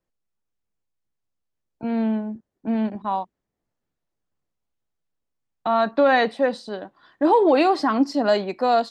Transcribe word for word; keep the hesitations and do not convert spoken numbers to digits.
嗯嗯，好。啊，对，确实。然后我又想起了一个